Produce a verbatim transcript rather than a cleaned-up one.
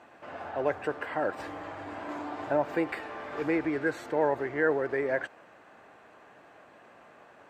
electric cart. I don't think, it may be this store over here where they actually